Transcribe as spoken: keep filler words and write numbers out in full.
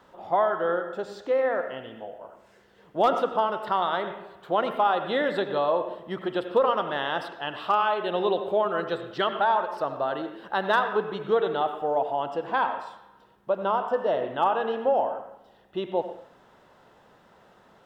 harder to scare anymore. Once upon a time, twenty-five years ago, you could just put on a mask and hide in a little corner and just jump out at somebody, and that would be good enough for a haunted house. But not today, not anymore. People